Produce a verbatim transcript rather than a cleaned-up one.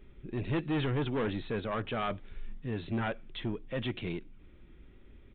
and his, these are his words, he says, our job is not to educate